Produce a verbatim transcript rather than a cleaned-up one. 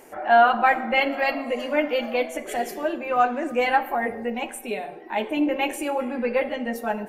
Uh, but then when the event it gets successful, we always gear up for the next year. I think the next year would be bigger than this one.